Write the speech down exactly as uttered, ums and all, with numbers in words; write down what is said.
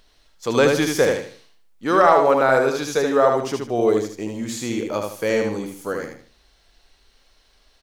So let's just say you're out one night. Let's just say you're out with your boys and you see a family friend.